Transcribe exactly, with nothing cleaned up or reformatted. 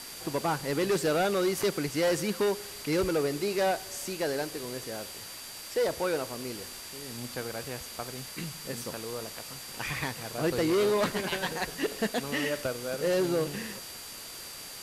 Tu papá, Evelio Serrano, dice: felicidades, hijo, que Dios me lo bendiga, siga adelante con ese arte. Sí, hay apoyo en la familia. Sí, muchas gracias, padre. Eso. Un saludo a la casa. Ahorita llego. No me voy a tardar. Eso.